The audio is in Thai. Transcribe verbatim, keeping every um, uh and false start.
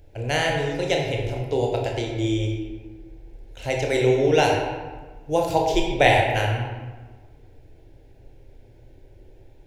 มันหน้านี้ก็ยังเห็นทำตัวปกติดีใครจะไปรู้ล่ะว่าเขาคิดแบบนั้น